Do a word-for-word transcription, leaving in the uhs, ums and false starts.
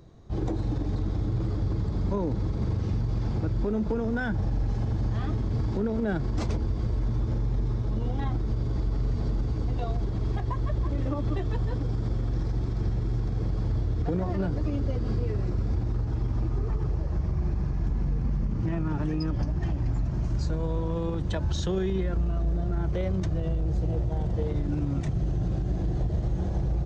Oh, ba't punong-puno na? Ha? Puno na. Puno na. Hello. Hello. Puno na. Yan mga kalingap. So, chop suey ang nauna natin. Then, sunod natin